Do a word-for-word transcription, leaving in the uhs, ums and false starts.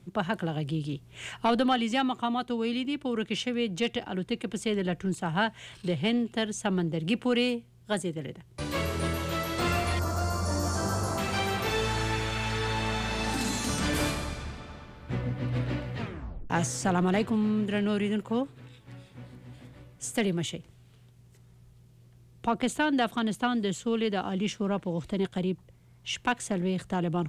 په حق لغږیږي او د مالیزیا مقاماتو ویلي دي په ورکه شوی جټ الوتکه په سید لټون ساحه د هند تر سمندرګي پورې غځېدلې ده. السلام علیکم درنو اوریدونکو، ستړي مشئ. پاکستان د افغانستان د سولې د عالی شورا په غوښتنې قریب شپږ څلوېښت طالبان